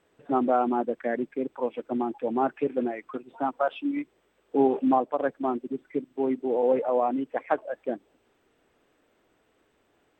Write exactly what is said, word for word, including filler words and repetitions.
مان بە ئامادەکاری کرد پرۆژەکەمان تۆمار کرد لە ناوی کوردستان پاشیوی و ماڵپەڕێکمان دروست کرد بۆی بۆ ئەوەی ئەوانەی کە حەز ئەکەن